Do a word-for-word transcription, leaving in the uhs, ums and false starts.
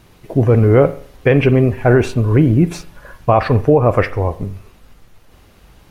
Gouverneur Benjamin Harrison Reeves war schon vorher verstorben.